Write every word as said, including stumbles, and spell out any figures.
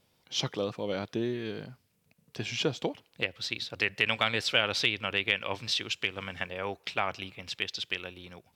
så glad for at være. Det, det synes jeg er stort. Ja, præcis. Og det, det er nogle gange lidt svært at se, når det ikke er en offensiv spiller, men han er jo klart ligaens bedste spiller lige nu.